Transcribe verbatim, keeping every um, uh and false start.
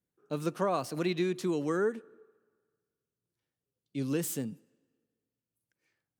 of the cross. And what do you do to a word? You listen.